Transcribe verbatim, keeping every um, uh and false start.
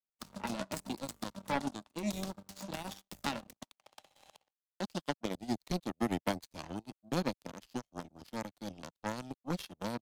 على اس بي اس دوت كوم دوت اي يو سلاش عربي. أطلقت بلدية كانتربري بانكستاون باب الترشح والمشاركة للأطفال والشباب